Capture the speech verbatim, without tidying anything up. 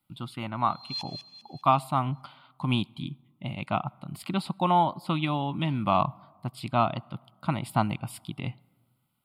女性の、まあ、結構お母さんコミュニティ、えー、があったんですけど、そこの創業メンバーたちが、えっと、かなりスタンレーが好きで、